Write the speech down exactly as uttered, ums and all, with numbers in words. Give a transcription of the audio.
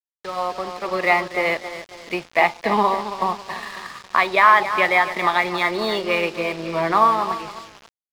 controcorrente rispetto agli altri, alle altre magari mie amiche che dicono no, ma che